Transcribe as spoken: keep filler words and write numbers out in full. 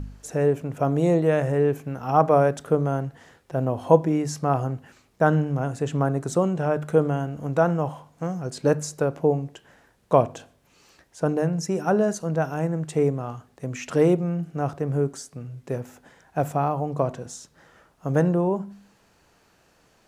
helfen, Familie helfen, Arbeit kümmern, dann noch Hobbys machen, dann sich um meine Gesundheit kümmern und dann noch ne, als letzter Punkt Gott. Sondern sieh alles unter einem Thema, dem Streben nach dem Höchsten, der Erfahrung Gottes. Und wenn du